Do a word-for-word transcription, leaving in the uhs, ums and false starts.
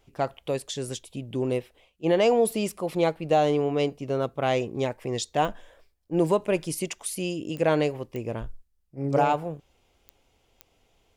както той искаше да защити Дунев. И на него му се искал в някакви дадени моменти да направи някакви неща, но въпреки всичко си игра неговата игра. Да. Браво!